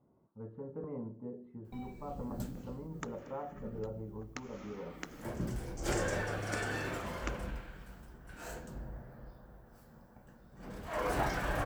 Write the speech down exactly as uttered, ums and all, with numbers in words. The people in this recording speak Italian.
Recentemente si è sviluppata macizzamente la pratica dell'agricoltura biologica.